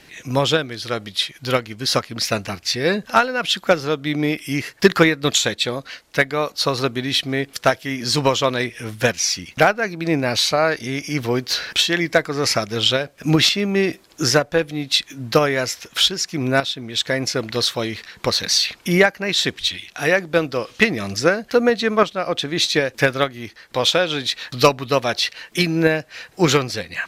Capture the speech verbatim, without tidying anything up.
możemy zrobić drogi w wysokim standardzie, ale na przykład zrobimy ich tylko jedną trzecią tego, co zrobiliśmy w takiej zubożonej wersji. Rada Gminy nasza i, i wójt przyjęli taką zasadę, że musimy zapewnić dojazd wszystkim naszym mieszkańcom do swoich posesji. I jak najszybciej. A jak będą pieniądze, to będzie można oczywiście te drogi poszerzyć, dobudować inne urządzenia.